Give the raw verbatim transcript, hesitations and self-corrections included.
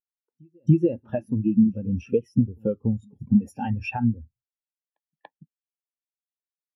Diese Erpressung gegenüber den schwächsten Bevölkerungsgruppen ist eine Schande.